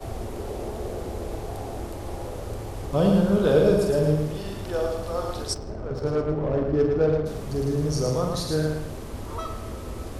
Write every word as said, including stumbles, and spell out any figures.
Aynen öyle, evet. Yani bir, bir adım daha ötesinde mesela bu aidiyetler dediğimiz zaman işte